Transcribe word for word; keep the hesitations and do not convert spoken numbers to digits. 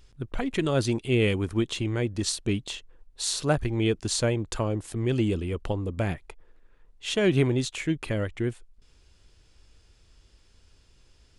The patronising air with which he made this speech, slapping me at the same time familiarly upon the back, showed him in his true character of